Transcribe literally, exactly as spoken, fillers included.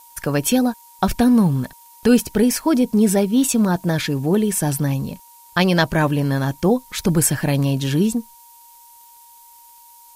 человеческого тела автономно, то есть происходят независимо от нашей воли и сознания. Они направлены на то, чтобы сохранять жизнь